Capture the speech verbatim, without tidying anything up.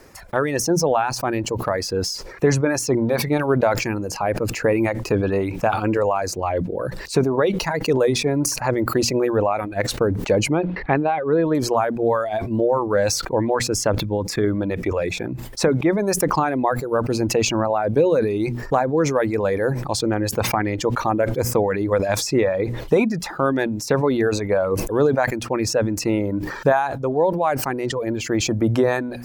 Irina, since the last financial crisis, there's been a significant reduction in the type of trading activity that underlies LIBOR. So the rate calculations have increasingly relied on expert judgment, and that really leaves LIBOR at more risk or more susceptible to manipulation. So given this decline in market representation and reliability, LIBOR's regulator, also known as the Financial Conduct Authority, or the F C A, they determined several years ago, really back in twenty seventeen, that the worldwide financial industry should begin